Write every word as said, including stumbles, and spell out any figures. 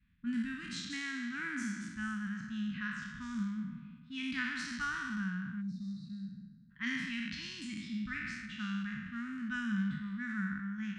When the bewitched man learns of the spell that is being cast upon him, he endeavors to buy the bow from the sorcerer, and if he obtains it, he breaks the charm by throwing the bow into a river or lake.